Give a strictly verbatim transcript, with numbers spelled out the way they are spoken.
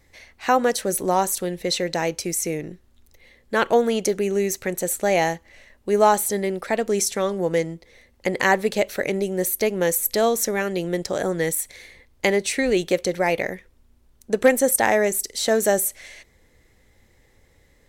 How much was lost when Fisher died too soon. Not only did we lose Princess Leia, we lost an incredibly strong woman, an advocate for ending the stigma still surrounding mental illness, and a truly gifted writer. The Princess Diarist shows us